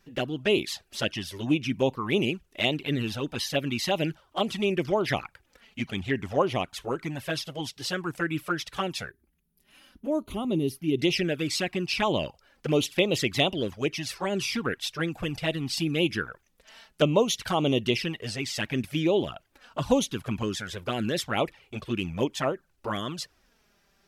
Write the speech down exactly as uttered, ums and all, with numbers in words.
double bass, such as Luigi Boccherini and, in his Opus seventy-seven, Antonin Dvorak. You can hear Dvorak's work in the festival's December thirty-first concert. More common is the addition of a second cello, the most famous example of which is Franz Schubert's String Quintet in C major. The most common addition is a second viola. A host of composers have gone this route, including Mozart, Brahms,